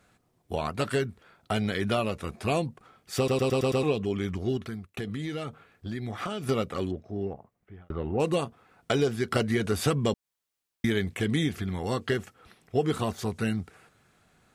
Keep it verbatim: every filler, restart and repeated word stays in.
وأعتقد أن إدارة ترامب ستتعرض لضغوط كبيرة لمحاذرة الوقوع في هذا الوضع الذي قد يتسبب كبير في المواقف، وبخاصة